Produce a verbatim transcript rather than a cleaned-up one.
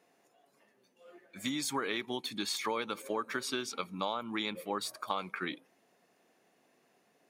These were able to destroy the fortresses of non-reinforced concrete.